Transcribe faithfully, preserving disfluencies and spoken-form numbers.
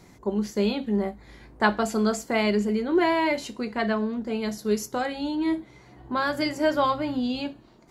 como sempre, né? Tá passando as férias ali no México e cada um tem a sua historinha, mas eles resolvem ir